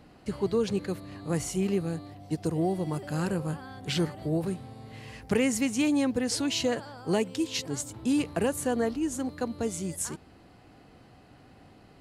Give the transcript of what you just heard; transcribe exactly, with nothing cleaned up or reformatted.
художников Васильева, Петрова, Макарова, Жирковой. Произведениям присуща логичность и рационализм композиций.